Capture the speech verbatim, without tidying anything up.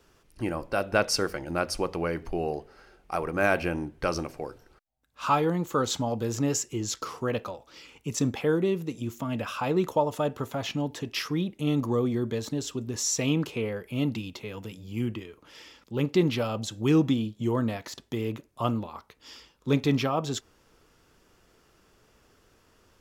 you know, that that's surfing. And that's what the wave pool, I would imagine, doesn't afford. Hiring for a small business is critical. It's imperative that you find a highly qualified professional to treat and grow your business with the same care and detail that you do. LinkedIn Jobs will be your next big unlock. LinkedIn Jobs is